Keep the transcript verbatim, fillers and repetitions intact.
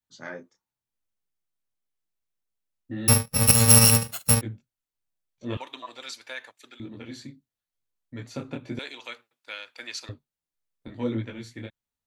ساعات. إمم. أنا برضه المُدرِّس بتاعي كان فضل مُدرِّسي من سَتّة ابتدائي لغاية تانية ثانوي، كان هو اللي بيدرّس لي ده.